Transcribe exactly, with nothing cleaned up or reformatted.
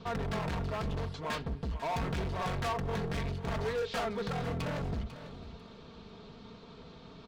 Animal conscious man, all people are good inspiration, we shall